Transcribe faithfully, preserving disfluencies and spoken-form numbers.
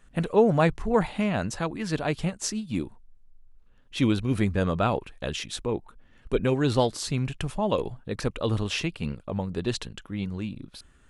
And oh, my poor hands, how is it I can't see you?" She was moving them about as she spoke, but no result seemed to follow, except a little shaking among the distant green leaves.